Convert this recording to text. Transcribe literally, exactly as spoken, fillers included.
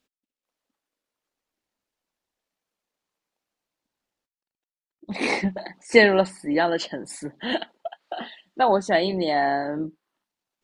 陷入了死一样的沉思。那我选一年